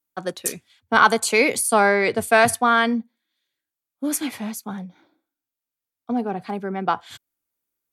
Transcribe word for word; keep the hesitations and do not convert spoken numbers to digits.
Other two. My other two. So the first one, what was my first one? Oh my God, I can't even remember.